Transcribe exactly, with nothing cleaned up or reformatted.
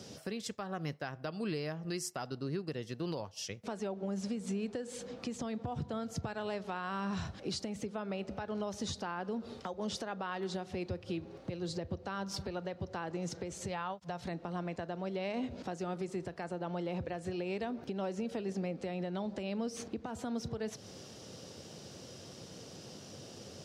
Frente Parlamentar da Mulher no estado do Rio Grande do Norte. Fazer algumas visitas que são importantes para levar extensivamente para o nosso estado alguns trabalhos já feitos aqui pelos deputados, pela deputada em especial da Frente Parlamentar da Mulher, fazer uma visita à Casa da Mulher Brasileira, que nós infelizmente ainda não temos, e passamos por esse